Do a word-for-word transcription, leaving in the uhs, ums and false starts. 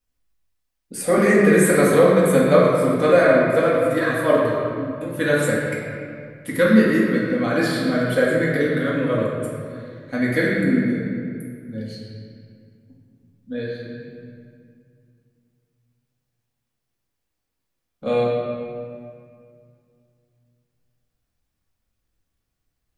بس حولي انت لسه خسران من سان داونز وطالع وطالع بفضيحه فرضه وتقوم في نفسك تكمل ايه م- معلش، ما مش عايزين نتكلم كلام غلط. هنتكلم. ماشي. ماشي. اه.